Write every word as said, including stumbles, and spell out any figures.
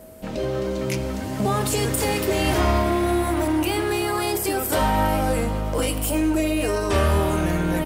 Won't you take me home and give me wings to fly? We can be alone.